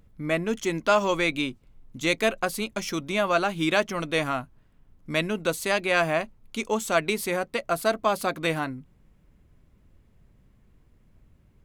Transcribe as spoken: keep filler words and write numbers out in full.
ਮੈਨੂੰ ਚਿੰਤਾ ਹੋਵੇਗੀ ਜੇਕਰ ਅਸੀਂ ਅਸ਼ੁੱਧੀਆਂ ਵਾਲਾ ਹੀਰਾ ਚੁਣਦੇ ਹਾਂ। ਮੈਨੂੰ ਦੱਸਿਆ ਗਿਆ ਹੈ ਕਿ ਉਹ ਸਾਡੀ ਸਿਹਤ 'ਤੇ ਅਸਰ ਪਾ ਸਕਦੇ ਹਨ।